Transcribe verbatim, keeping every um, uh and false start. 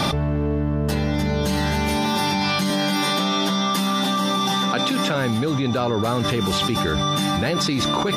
A two-time million-dollar roundtable speaker, Nancy's quick